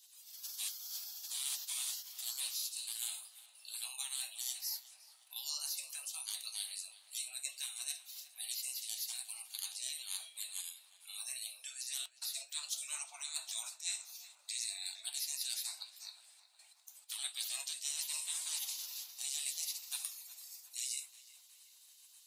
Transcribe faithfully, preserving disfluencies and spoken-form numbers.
all the symptoms of hypothyroidism. medicine কোনো কাজে লাগবে না। আমাদের ইন্ডিভিজুয়াল সিমটমসগুলোর উপরে জোর দিয়ে মেডিসিন চেষ্টা করতে হবে। আমরা পেশেন্টের যে সিমটম এই যে লিখেছি, এই যে